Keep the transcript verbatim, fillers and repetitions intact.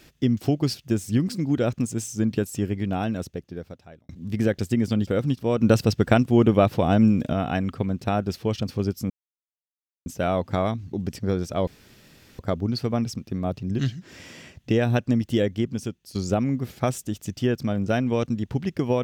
Im Fokus des jüngsten Gutachtens ist, sind jetzt die regionalen Aspekte der Verteilung. Wie gesagt, das Ding ist noch nicht veröffentlicht worden. Das, was bekannt wurde, war vor allem äh, ein Kommentar des Vorstandsvorsitzenden der A O K, beziehungsweise des A O K-Bundesverbandes mit dem Martin Litsch. Mhm. Der hat nämlich die Ergebnisse zusammengefasst. Ich zitiere jetzt mal in seinen Worten: Die publik geworden